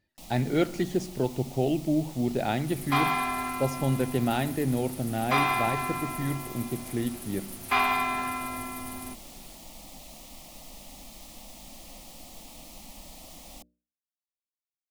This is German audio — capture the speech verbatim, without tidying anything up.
Ein örtliches Protokollbuch wurde eingeführt, das von der Gemeinde Norderney weitergeführt und gepflegt wird.